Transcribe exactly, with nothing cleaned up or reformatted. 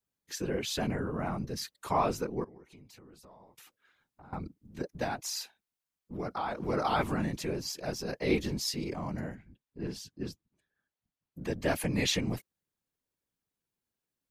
that are centered around this cause that we're working to resolve. Um, th- that's what I what I've run into as as an agency owner is is the definition with